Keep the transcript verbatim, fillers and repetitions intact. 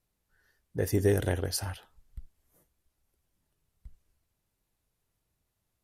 Decide regresar.